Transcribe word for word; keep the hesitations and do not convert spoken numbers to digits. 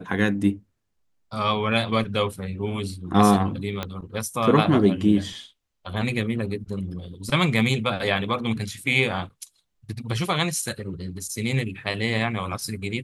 الحاجات دي. اه، ولاء وردة وفيروز والناس اه، القديمة دول يا اسطى. تروح لا ما لا ال- بتجيش. الأغاني جميلة جدا. وزمن جميل بقى يعني، برضو ما كانش فيه. كنت بشوف أغاني الس... السنين الحالية يعني، أو العصر الجديد.